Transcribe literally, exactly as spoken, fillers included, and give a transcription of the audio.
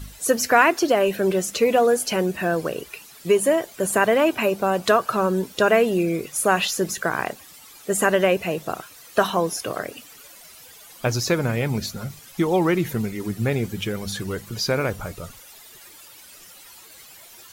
Subscribe today from just two dollars ten per week. Visit thesaturdaypaper.com.au slash subscribe. The Saturday Paper, the whole story. As a seven a m listener, you're already familiar with many of the journalists who work for the Saturday Paper.